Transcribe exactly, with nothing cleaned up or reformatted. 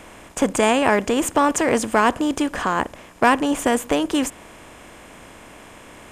Today, our day sponsor is Rodney Ducat. Rodney says thank you